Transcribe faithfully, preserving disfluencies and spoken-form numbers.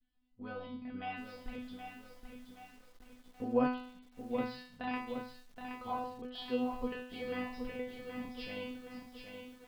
willing emancipate. But what was that was that cause which still put the emancipated in chains?